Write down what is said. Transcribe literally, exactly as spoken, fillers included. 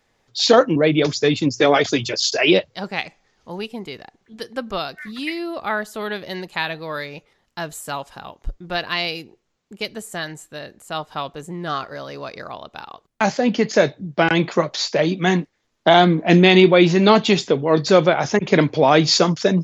Certain radio stations, they'll actually just say it. Okay. Well, we can do that. The, the book, you are sort of in the category of self-help, but I get the sense that self-help is not really what you're all about. I think it's a bankrupt statement um, in many ways, and not just the words of it. I think it implies something.